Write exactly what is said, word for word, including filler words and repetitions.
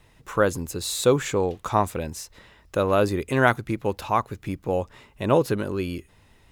presence, a social confidence that allows you to interact with people, talk with people, and ultimately